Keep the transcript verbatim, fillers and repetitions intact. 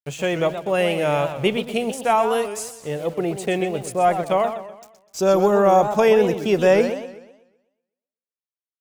I'll show you about playing uh, B B King style licks in opening tuning with slide guitar. So we're uh, playing in the key of A.